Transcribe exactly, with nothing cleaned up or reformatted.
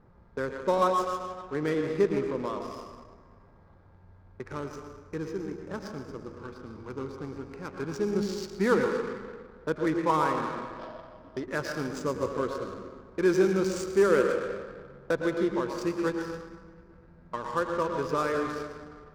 Their thoughts remain hidden from us because it is in the essence of the person where those things are kept. It is in the spirit that we find the essence of the person. It is in the spirit that we keep our secrets, our heartfelt desires,